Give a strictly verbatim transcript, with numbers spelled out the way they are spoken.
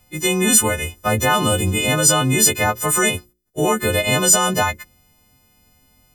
Being newsworthy by downloading the Amazon Music app for free, or go to amazon dot com.